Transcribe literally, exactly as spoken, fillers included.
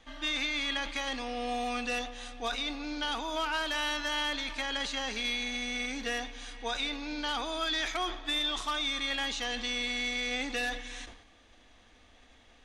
به لكنود وإنه على ذلك لشهيد وإنه لحب الخير لشديد